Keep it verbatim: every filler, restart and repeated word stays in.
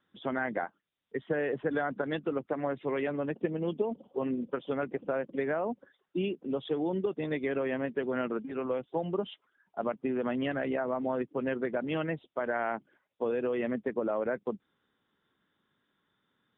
personas acá. Ese, ese levantamiento lo estamos desarrollando en este minuto con personal que está desplegado, y lo segundo tiene que ver obviamente con el retiro de los escombros. A partir de mañana ya vamos a disponer de camiones para poder obviamente colaborar con